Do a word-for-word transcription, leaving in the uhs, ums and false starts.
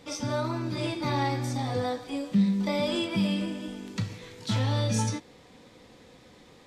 These lonely nights, I love you, baby. Trust.